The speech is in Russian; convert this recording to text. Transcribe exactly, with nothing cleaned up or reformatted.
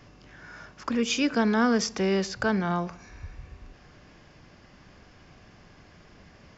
включи канал стс канал